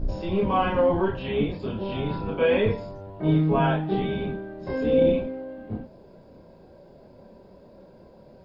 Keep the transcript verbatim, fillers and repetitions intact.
C minor over G, so G's the bass, E flat, G, C,